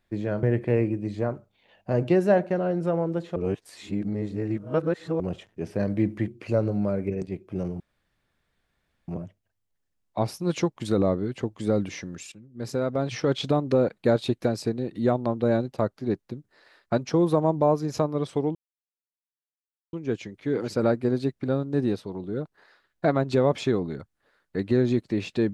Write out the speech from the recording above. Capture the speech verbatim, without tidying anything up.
gideceğim, Amerika'ya gideceğim. Ha, gezerken aynı zamanda çalışıyorum da açıkçası. Yani bir, bir planım var, gelecek planım var. Aslında çok güzel abi. Çok güzel düşünmüşsün. Mesela ben şu açıdan da gerçekten seni iyi anlamda yani takdir ettim. Hani çoğu zaman bazı insanlara sorulunca çünkü mesela gelecek planın ne diye soruluyor. Hemen cevap şey oluyor. Ya gelecekte işte